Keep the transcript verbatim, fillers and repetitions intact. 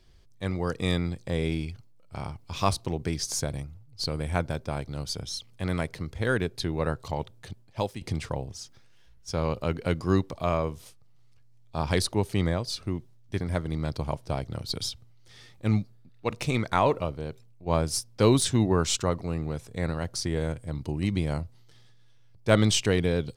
and were in a, uh, a hospital-based setting. So they had that diagnosis. And then I compared it to what are called con- healthy controls. So a, a group of uh, high school females who didn't have any mental health diagnosis. And what came out of it was those who were struggling with anorexia and bulimia demonstrated